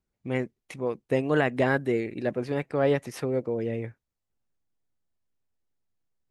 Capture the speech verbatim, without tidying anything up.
Me, tipo, tengo las ganas de ir. Y la próxima vez que vaya estoy seguro que voy a ir.